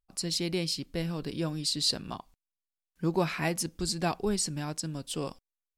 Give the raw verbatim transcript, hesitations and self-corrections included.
这些练习背后的用意是什么。如果孩子不知道为什么要这么做，